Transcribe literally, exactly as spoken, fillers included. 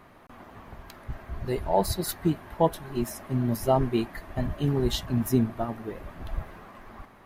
They also speak Portuguese in Mozambique and English in Zimbabwe.